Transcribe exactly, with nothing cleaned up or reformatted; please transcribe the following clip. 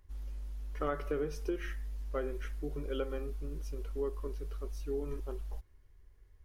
Charakteristisch bei den Spurenelementen sind hohe Konzentrationen an